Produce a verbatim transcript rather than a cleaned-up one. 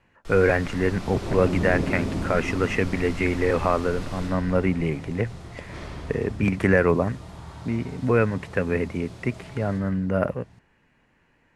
öğrencilerin okula giderkenki karşılaşabileceği levhaların anlamları ile ilgili e, bilgiler olan bir boyama kitabı hediye ettik. Yanında